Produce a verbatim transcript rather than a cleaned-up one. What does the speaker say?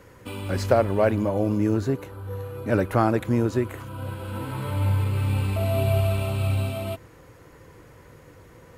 I started writing my own music, electronic music.